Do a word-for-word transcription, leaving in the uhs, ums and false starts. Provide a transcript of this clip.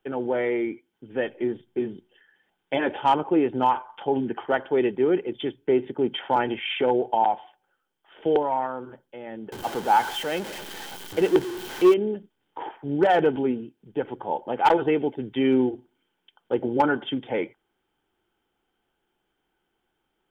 in a way that is is anatomically is not totally the correct way to do it. It's just basically trying to show off forearm and upper back strength. And it was incredibly difficult. Like, I was able to do like one or two takes.